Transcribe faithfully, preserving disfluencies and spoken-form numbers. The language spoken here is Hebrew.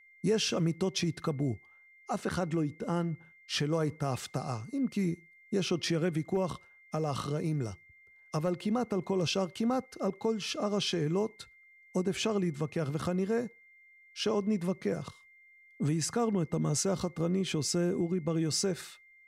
יש אמיתות שהתקבעו. אף אחד לא יטען שלא הייתה הפתעה, אם כי יש עוד שירי ויכוח על האחראים לה. אבל כמעט על כל השאר, כמעט על כל שאר השאלות, עוד אפשר להתווכח, וכנראה שעוד נתווכח. והזכרנו את המעשה החתרני שעושה אורי בר יוסף,